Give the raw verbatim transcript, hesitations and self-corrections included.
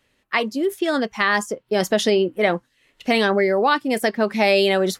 I do feel in the past, you know, especially, you know, depending on where you're walking, it's like, okay, you know, we just